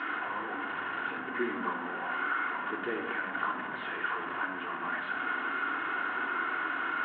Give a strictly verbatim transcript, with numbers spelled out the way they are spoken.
Dream no more of the day can compensate for the pangs of my